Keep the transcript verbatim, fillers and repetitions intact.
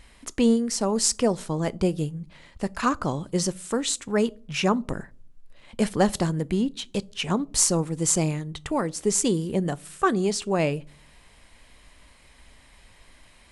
Being so skillful at digging, the cockle is a first-rate jumper. If left on the beach, it jumps over the sand towards the sea in the funniest way.